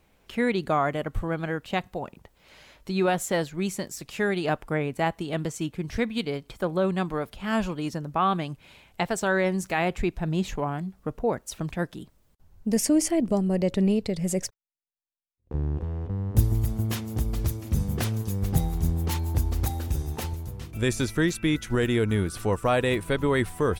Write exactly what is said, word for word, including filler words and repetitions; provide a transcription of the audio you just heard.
security guard at a perimeter checkpoint. The U S says recent security upgrades at the embassy contributed to the low number of casualties in the bombing. F S R N's Gayatri Pamishwaran reports from Turkey. The suicide bomber detonated his exp- This is Free Speech Radio News for Friday, February first.